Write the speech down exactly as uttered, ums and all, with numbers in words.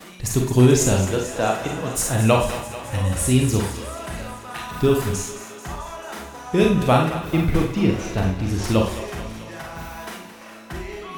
desto größer wird da in uns ein Loch, eine Sehnsucht, Bedürfnis. Irgendwann implodiert dann dieses Loch.